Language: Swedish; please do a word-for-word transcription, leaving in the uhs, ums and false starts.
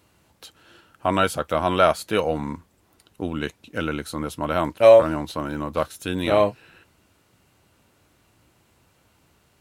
Han har ju sagt att han läste ju om olyck, eller liksom det som hade hänt ja. Brian Johnson i några dagstidningar. Ja.